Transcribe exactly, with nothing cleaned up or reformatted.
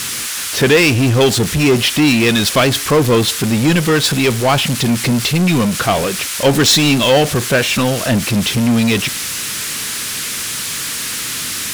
Today, he holds a P H D and is Vice Provost for the University of Washington Continuum College, overseeing all professional and continuing education.